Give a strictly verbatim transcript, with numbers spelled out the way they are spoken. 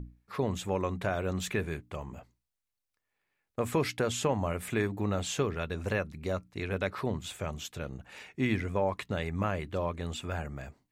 Aktionsvolontären skrev ut dem. De första sommarflugorna surrade vredgat i redaktionsfönstren, yrvakna i majdagens värme.